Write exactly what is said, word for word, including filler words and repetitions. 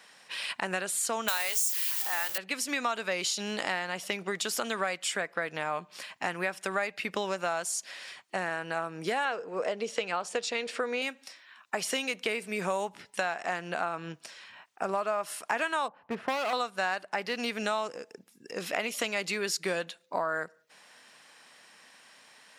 And that is so nice, and it gives me motivation, and I think we're just on the right track right now, and we have the right people with us. And um, yeah, anything else that changed for me? I think it gave me hope that, and um, a lot of, I don't know, before all of that, I didn't even know if anything I do is good or